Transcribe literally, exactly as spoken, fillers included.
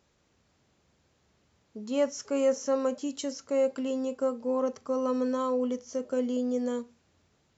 детская соматическая клиника город коломна улица калинина